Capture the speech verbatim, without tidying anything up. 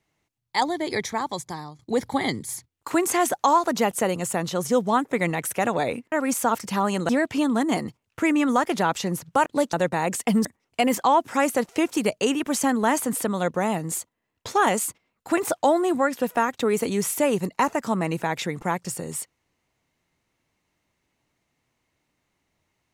Elevate your travel style with Quince. Quince has all the jet-setting essentials you'll want for your next getaway. Buttery soft Italian, European linen, premium luggage options, but like other bags, and and is all priced at fifty to eighty percent less than similar brands. Plus, Quince only works with factories that use safe and ethical manufacturing practices.